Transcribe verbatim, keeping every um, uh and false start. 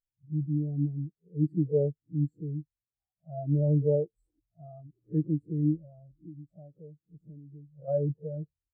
D B M and A C volts, D C, uh, millivolts, um, frequency, uh, duty cycle percentages, diode test,